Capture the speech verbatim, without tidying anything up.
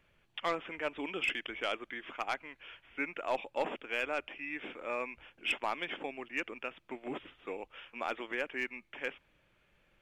Aber es sind ganz unterschiedliche. Also die Fragen sind auch oft relativ ähm, schwammig formuliert und das bewusst so. Also wer den Test